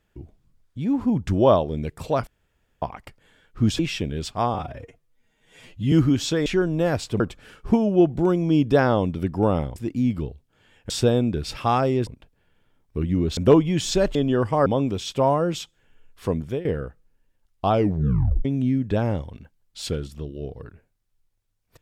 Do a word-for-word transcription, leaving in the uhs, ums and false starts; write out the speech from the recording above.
You who dwell in the cleft rock, whose station is high. You who say your nest, who will bring me down to the ground? The eagle, ascend as high as though you ascend, though you set in your heart among the stars, from there I will bring you down, says the Lord.